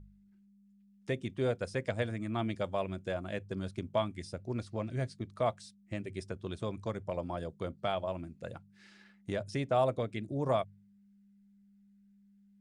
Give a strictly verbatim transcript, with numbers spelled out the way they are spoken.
teki työtä sekä Helsingin Namikan valmentajana että myöskin pankissa, kunnes vuonna yhdeksänkymmentäkaksi Henrikistä tuli Suomen koripallomaajoukkueen päävalmentaja. Ja siitä alkoikin ura